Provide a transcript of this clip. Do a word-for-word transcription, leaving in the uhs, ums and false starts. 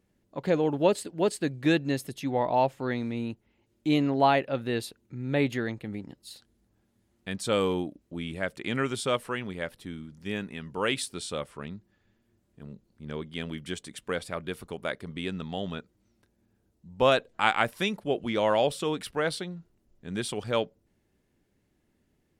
okay, Lord, what's what's the goodness that you are offering me in light of this major inconvenience? And so we have to enter the suffering. We have to then embrace the suffering. And, you know, again, we've just expressed how difficult that can be in the moment. But I, I think what we are also expressing, and this will help